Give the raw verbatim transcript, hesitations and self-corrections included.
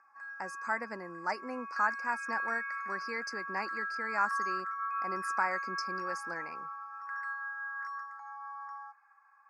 As part of an enlightening podcast network, we're here to ignite your curiosity and inspire continuous learning.